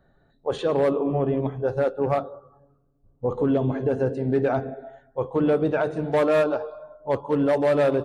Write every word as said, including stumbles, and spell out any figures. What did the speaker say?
وشر الأمور محدثاتها وكل محدثة بدعة وكل بدعة ضلالة وكل ضلالة